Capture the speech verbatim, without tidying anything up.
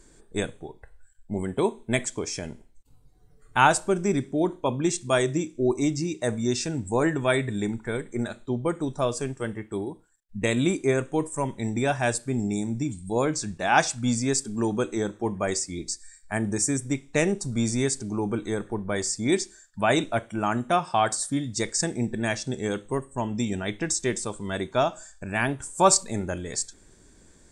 airport. Moving to next question. As per the report published by the O A G Aviation Worldwide Limited in October two thousand twenty-two, Delhi Airport from India has been named the world's dash busiest global airport by seats, and this is the tenth busiest global airport by seats, while Atlanta Hartsfield Jackson International Airport from the United States of America ranked first in the list.